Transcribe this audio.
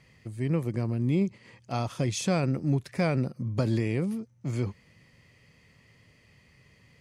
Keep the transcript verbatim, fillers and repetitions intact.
הבינו, וגם אני, החיישן מותקן בלב, והוא